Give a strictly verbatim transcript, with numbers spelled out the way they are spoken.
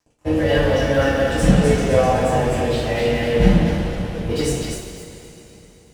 For animals, you know, just a couple weeks ago, I was having a vegetarian. It just, just